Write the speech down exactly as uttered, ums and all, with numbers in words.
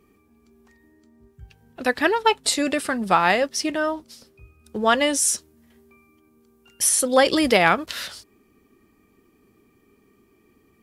they're kind of like two different vibes, you know? One is slightly damp,